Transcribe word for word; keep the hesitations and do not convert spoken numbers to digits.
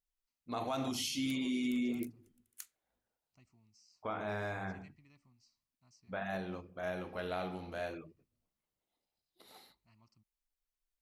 Ma quando uscì... Typhoons. qua- Sì, ai eh, tempi di Typhoons. Ah sì, bello, bello, quell'album bello. è molto